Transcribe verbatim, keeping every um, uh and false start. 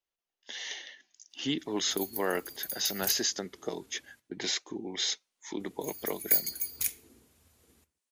He also worked as an assistant coach with the school's football program.